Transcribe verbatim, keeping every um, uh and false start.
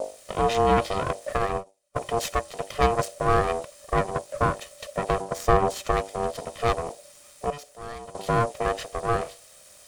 Ingenuity occurring, the constructed a canvas blind over the porch to prevent the sun striking into the cabin, and this blind absorbed much of the light.